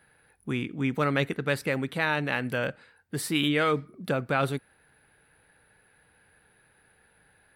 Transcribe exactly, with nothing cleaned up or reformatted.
We we want to make it the best game we can, and uh, the C E O, Doug Bowser,